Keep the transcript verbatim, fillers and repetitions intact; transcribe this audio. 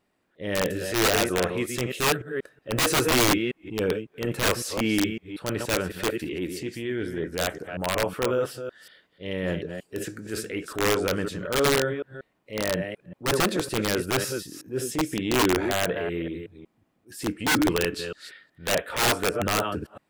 and you see it has a little heatsink here. And this is the you know Intel C twenty-seven fifty-eight C P U is the exact model for this, and it's just eight cores as I mentioned earlier. And what's interesting is this this C P U had a C P U glitch that caused it not to